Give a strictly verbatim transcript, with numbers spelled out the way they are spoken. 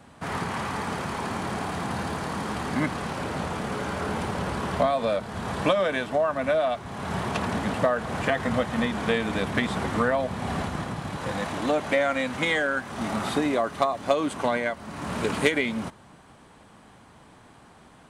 While the fluid is warming up, you can start checking what you need to do to this piece of the grill. And if you look down in here, you can see our top hose clamp is hitting